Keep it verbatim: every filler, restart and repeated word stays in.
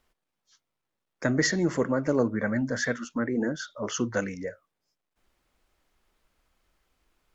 També s'han informat de l'albirament de serps marines al sud de l'illa.